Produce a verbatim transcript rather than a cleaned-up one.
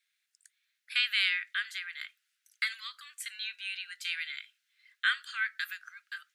Hey there, I'm J. Renee, and welcome to New Beauty with J. Renee. I'm part of a group of